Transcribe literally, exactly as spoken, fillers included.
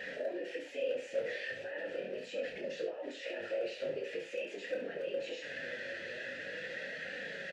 com deficiência, para permitir que os laudos que atestam deficiências permanentes